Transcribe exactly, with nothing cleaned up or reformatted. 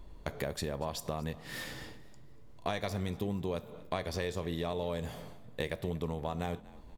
hyökkäyksiä vastaan, niin aikaisemmin tuntuu, että aika seisovin jaloin, eikä tuntunut vaan näyttää